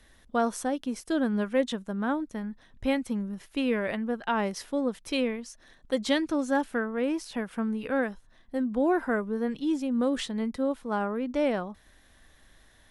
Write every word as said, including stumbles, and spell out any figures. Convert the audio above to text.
While Psyche stood on the ridge of the mountain, panting with fear and with eyes full of tears, the gentle Zephyr raised her from the earth and bore her with an easy motion into a flowery dale.